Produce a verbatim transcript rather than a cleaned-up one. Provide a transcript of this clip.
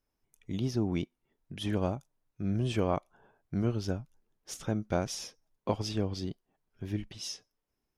Lizowie, Bzura, Mzura, Murza, Strempas, Orzi Orzi, Vulpis.